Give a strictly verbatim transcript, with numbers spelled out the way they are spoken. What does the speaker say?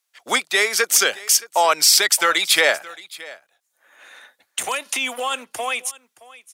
Weekdays at six on six thirty C H E D. twenty-one points.